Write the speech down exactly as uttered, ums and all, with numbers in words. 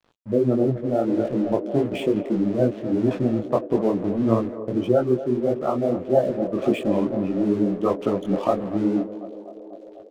بينما نحن المطلوب بالشركة الناس اللي نحن نستقطبهم بدونهم رجال وسيدات أعمال زائد البروفيشنال انجينيرز دكتورز محاسبين